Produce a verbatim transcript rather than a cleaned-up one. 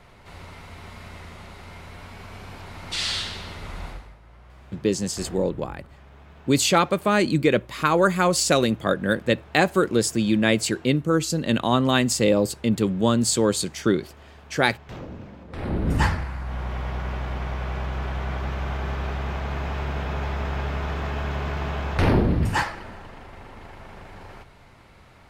Businesses worldwide. With Shopify, you get a powerhouse selling partner that effortlessly unites your in-person and online sales into one source of truth. Track